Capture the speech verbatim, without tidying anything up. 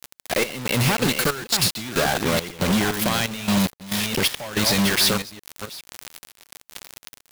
Right? And, and having the courage to do that, right? When you're finding there's parties in your circle